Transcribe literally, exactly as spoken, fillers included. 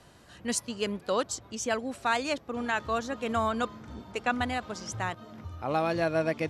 no estiguem tots, i si algú falla és per una cosa que no, no de cap manera pot estar. A la ballada d'aquest